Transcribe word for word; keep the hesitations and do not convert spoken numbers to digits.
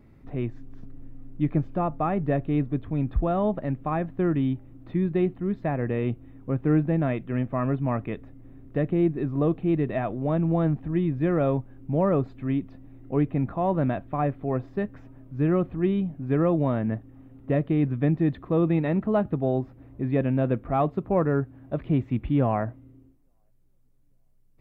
tastes. You can stop by Decades between twelve and five thirty Tuesday through Saturday or Thursday night during Farmers Market. Decades is located at one one three zero Morrow Street, or you can call them at five four six, zero three zero one. Decades Vintage Clothing and Collectibles is yet another proud supporter of K C P R.